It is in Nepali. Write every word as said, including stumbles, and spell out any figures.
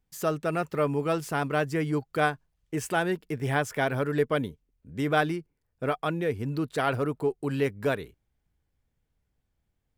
सल्तनत र मुगल साम्राज्य युगका इस्लामिक इतिहासकारहरूले पनि दिवाली र अन्य हिन्दू चाडहरूको उल्लेख गरे।